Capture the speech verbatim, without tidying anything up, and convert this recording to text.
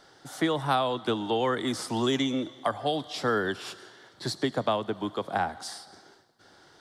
feel how the Lord is leading our whole church to speak about the book of Acts.